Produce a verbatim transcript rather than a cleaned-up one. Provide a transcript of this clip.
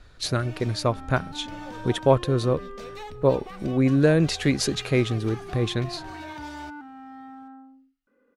sunk in a soft patch, which bottles up, but we learn to treat such occasions with patience.